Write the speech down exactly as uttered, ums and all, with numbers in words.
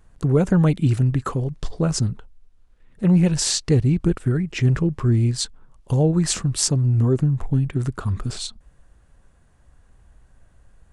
The weather might even be called pleasant, and we had a steady but very gentle breeze, always from some northern point of the compass.